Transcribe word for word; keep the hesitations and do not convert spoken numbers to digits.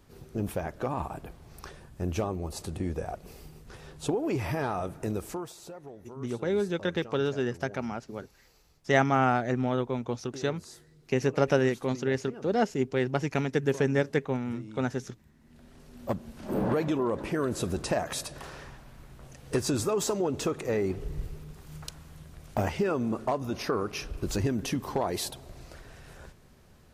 in fact, God. And John wants to do that. So what we have in the first several verses videojuegos, yo creo que por eso se destaca más igual. Se llama el modo con construcción, que se trata de construir estructuras y pues básicamente defenderte con, con las estructuras. A regular appearance of the text. It's as though someone took a a hymn of the church, it's a hymn to Christ,